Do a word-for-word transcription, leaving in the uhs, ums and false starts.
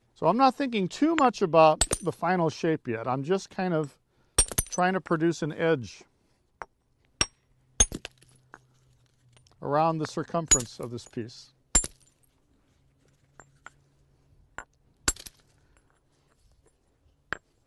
So I'm not thinking too much about the final shape yet. I'm just kind of trying to produce an edge around the circumference of this piece.